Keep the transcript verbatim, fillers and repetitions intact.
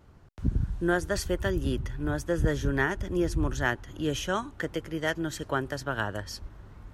No has desfet el llit, no has desdejunat ni esmorzat, i això que t'he cridat no sé quantes vegades.